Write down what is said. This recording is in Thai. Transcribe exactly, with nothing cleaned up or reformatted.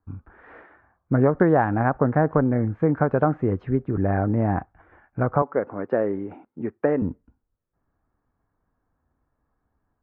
มายกตัวอย่างนะครับคนไข้คนหนึ่งซึ่งเขาจะต้องเสียชีวิตอยู่แล้วเนี่ยแล้วเขาเกิดหัวใจหยุดเต้น